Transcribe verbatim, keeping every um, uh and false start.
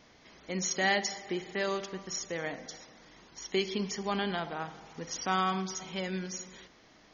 Instead, be filled with the Spirit, speaking to one another with psalms, hymns,